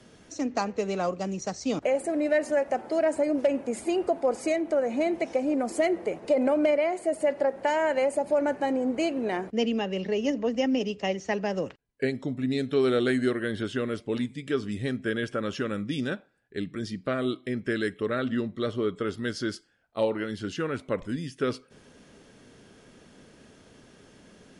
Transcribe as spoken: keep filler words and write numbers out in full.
representante de la organización. Ese universo de capturas hay un veinticinco por ciento de gente que es inocente, que no merece ser tratada de esa forma tan indigna. Nerima del Reyes, Voz de América, El Salvador. En cumplimiento de la ley de organizaciones políticas vigente en esta nación andina, el principal ente electoral dio un plazo de tres meses a organizaciones partidistas